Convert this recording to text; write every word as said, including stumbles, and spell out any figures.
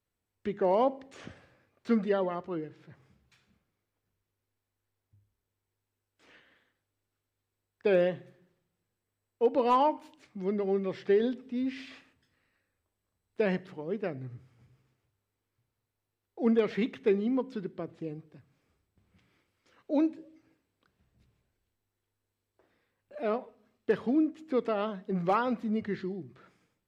begabt, um die auch abzurufen. Der Oberarzt, der er unterstellt ist, der hat Freude an ihm. Und er schickt ihn immer zu den Patienten. Und er bekommt durch das einen wahnsinnigen Schub.